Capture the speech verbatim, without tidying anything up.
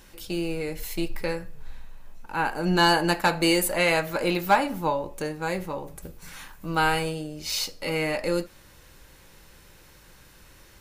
que fica na, na cabeça. É, ele vai e volta, vai e volta. Mas é, eu